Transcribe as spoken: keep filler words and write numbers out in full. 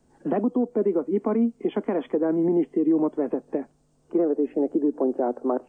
Legutóbb pedig az Ipari és a Kereskedelmi Minisztériumot vezette. Kinevezésének időpontját már